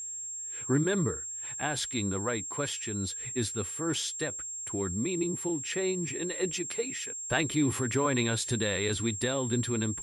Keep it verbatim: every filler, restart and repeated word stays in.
Remember, asking the right questions is the first step toward meaningful change in education. Thank you for joining us today as we delved into an important